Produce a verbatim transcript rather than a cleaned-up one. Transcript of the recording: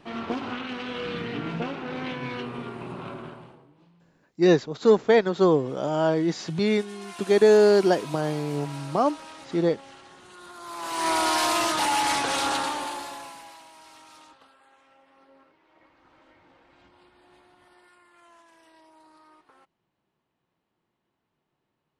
Yes, also friend also. Uh, it's been together like my mom. See that?